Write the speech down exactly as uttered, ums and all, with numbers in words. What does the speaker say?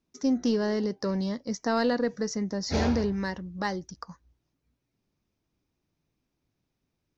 distintiva de Letonia estaba la representación del mar Báltico.